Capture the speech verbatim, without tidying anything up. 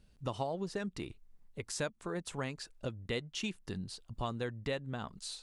The hall was empty, except for its ranks of dead chieftains upon their dead mounts.